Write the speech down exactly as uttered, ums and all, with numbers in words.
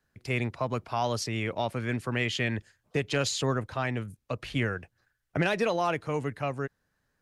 dictating public policy off of information that just sort of kind of appeared. I mean, I did a lot of COVID coverage